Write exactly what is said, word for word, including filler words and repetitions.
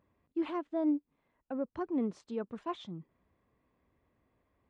You have, then, a repugnance to your profession?